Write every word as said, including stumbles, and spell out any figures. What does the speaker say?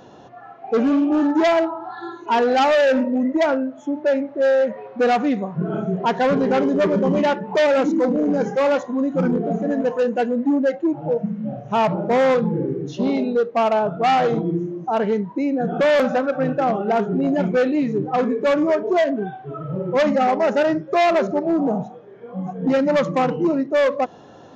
Es un mundial al lado del mundial sub veinte de la FIFA. Acaban de dar un informe, no mira todas las comunas, todas las comunidades que tienen representación de un equipo. Japón, Chile, Paraguay, Argentina, todos están representados. Las niñas felices, auditorio lleno. Oiga, vamos a estar en todas las comunas, viendo los partidos y todo.